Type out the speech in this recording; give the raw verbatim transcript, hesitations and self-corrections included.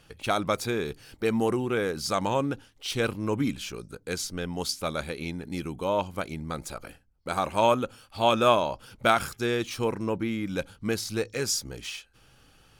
که البته به مرور زمان چرنوبیل شد اسم مصطلح این نیروگاه و این منطقه. به هر حال حالا بخت چرنوبیل مثل اسمش